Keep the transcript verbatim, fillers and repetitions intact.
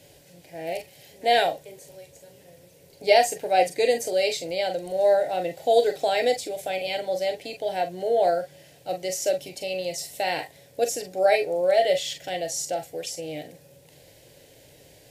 Okay. Now, yes, it provides good insulation. Yeah, the more um, in colder climates, you will find animals and people have more of this subcutaneous fat. What's this bright reddish kind of stuff we're seeing?